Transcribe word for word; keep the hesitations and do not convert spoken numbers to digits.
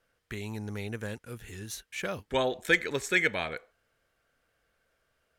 being in the main event of his show. Well, think. Let's think about it.